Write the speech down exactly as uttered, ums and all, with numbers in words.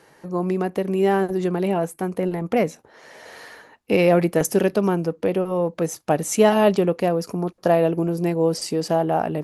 Luego mi maternidad, entonces yo me alejé bastante en la empresa. Eh, ahorita estoy retomando, pero pues parcial. Yo lo que hago es como traer algunos negocios a la, a la